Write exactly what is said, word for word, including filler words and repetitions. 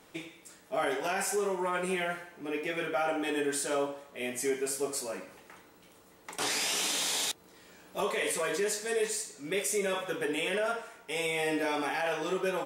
Alright, last little run here. I'm going to give it about a minute or so and see what this looks like. Okay, so I just finished mixing up the banana, and um, I added a little bit of